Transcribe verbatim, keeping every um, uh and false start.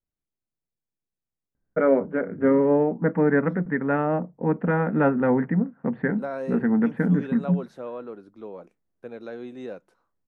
Pero yo, yo- ¿me podría repetir la otra, la, la última opción? La La de segunda opción, influir en la disculpa. bolsa de valores global, tener la habilidad.